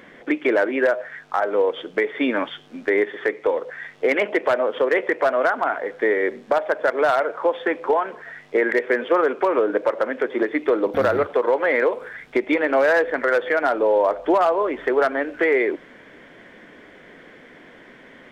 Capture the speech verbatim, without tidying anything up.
complique la vida a los vecinos de ese sector. En este sobre este panorama este, vas a charlar, José, con el defensor del pueblo del departamento de Chilecito, el doctor Alberto Romero, que tiene novedades en relación a lo actuado y seguramente